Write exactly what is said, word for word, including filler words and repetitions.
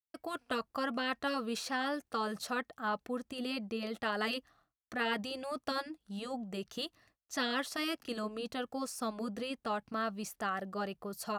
को टक्करबाट विशाल तलछट आपूर्तिले डेल्टालाई प्रादिनोतन युगदेखि चार सय किलोमिटरको समुद्री तटमा विस्तार गरेको छ।